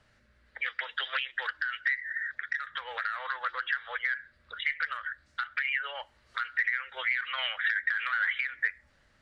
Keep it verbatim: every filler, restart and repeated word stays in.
y un punto muy importante, porque nuestro gobernador Roberto Chamoya pues siempre nos ha pedido mantener un gobierno cercano a la gente,